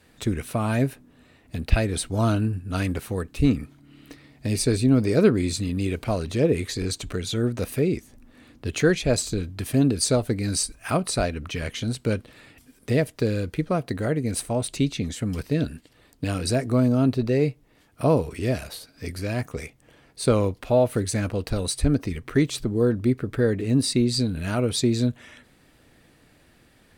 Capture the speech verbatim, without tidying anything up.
two to five, and Titus one, nine to fourteen. And he says, you know, the other reason you need apologetics is to preserve the faith. The church has to defend itself against outside objections, but they have to. People have to guard against false teachings from within. Now, is that going on today? Oh, yes, exactly. So Paul, for example, tells Timothy to preach the word, be prepared in season and out of season.